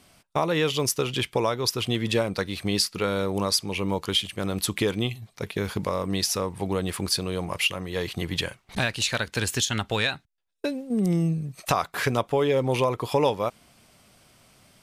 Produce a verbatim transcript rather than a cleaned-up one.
Ale jeżdżąc też gdzieś po Lagos, też nie widziałem takich miejsc, które u nas możemy określić mianem cukierni. Takie chyba miejsca w ogóle nie funkcjonują, a przynajmniej ja ich nie widziałem. A jakieś charakterystyczne napoje? Tak, napoje może alkoholowe.